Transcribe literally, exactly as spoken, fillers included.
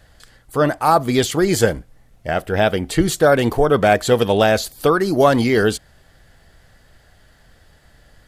For an obvious reason. After having two starting quarterbacks over the last thirty-one years,